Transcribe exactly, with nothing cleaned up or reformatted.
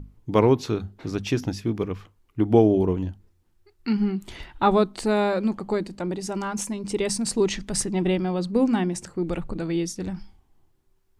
бороться за честность выборов любого уровня. Угу. А вот, ну, какой-то там резонансный, интересный случай в последнее время у вас был на местных выборах, куда вы ездили?